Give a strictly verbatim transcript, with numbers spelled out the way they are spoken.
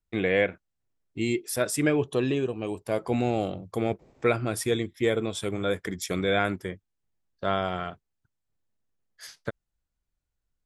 sin leer. Y o sea, sí me gustó el libro, me gusta cómo, cómo plasma así el infierno según la descripción de Dante. O sea,